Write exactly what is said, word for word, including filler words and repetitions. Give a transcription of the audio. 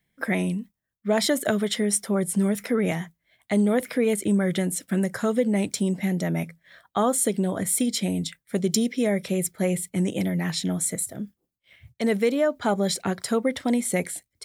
Crane, Russia's overtures towards North Korea, and North Korea's emergence from the covid nineteen pandemic all signal a sea change for the D P R K's place in the international system. In a video published October twenty-sixth,